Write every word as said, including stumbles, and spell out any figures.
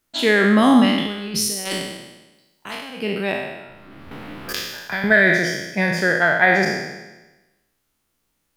your moment when you said, I gotta get a grip? I'm gonna just answer, I just